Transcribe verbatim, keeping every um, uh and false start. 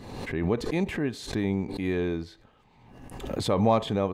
What's interesting is, so I'm watching Elvis